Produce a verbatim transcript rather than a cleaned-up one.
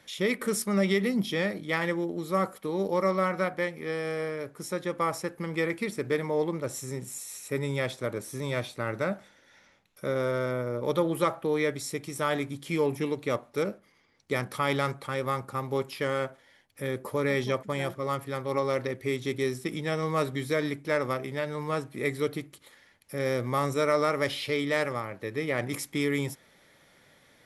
Şey kısmına gelince yani bu Uzak Doğu oralarda ben e, kısaca bahsetmem gerekirse benim oğlum da sizin senin yaşlarda sizin yaşlarda. Ee, o da Uzak Doğu'ya bir sekiz aylık iki yolculuk yaptı. Yani Tayland, Tayvan, Kamboçya, e, Ay, Kore, çok Japonya güzel. falan filan oralarda epeyce gezdi. İnanılmaz güzellikler var. İnanılmaz bir egzotik e, manzaralar ve şeyler var dedi. Yani experience